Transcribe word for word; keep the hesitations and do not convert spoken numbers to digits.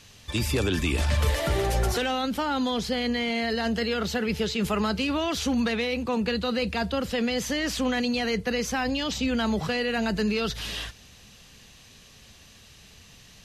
Noticia del día. Se lo avanzábamos en el anterior servicios informativos. Un bebé en concreto de catorce meses, una niña de tres años y una mujer eran atendidos